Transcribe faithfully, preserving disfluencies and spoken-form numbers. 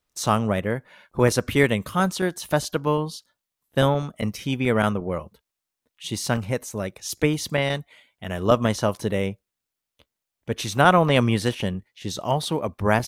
songwriter who has appeared in concerts, festivals, film, and T V around the world. She's sung hits like Spaceman and I Love Myself Today. But she's not only a musician, she's also a brass